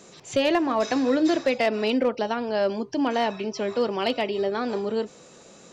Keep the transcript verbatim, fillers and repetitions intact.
சேலம் மாவட்டம் உளுந்தூர்பேட்டை மெயின் ரோட்டில் தான் அங்கே முத்துமலை அப்படின்னு சொல்லிட்டு ஒரு மலைக்கு அடியில் தான் அந்த முருகர்